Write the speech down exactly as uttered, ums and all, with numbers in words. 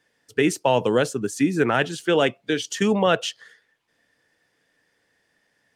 baseball the rest of the season. I just feel like there's too much